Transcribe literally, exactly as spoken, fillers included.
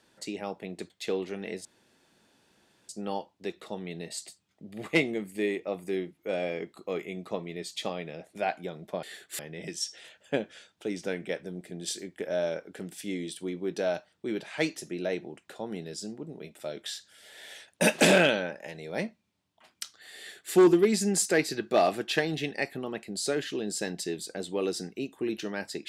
helping to children is not the communist wing of the of the uh, in communist China. That young pie is. Please don't get them con uh, confused. We would uh, we would hate to be labelled communism, wouldn't we, folks? Anyway. For the reasons stated above, a change in economic and social incentives, as well as an equally dramatic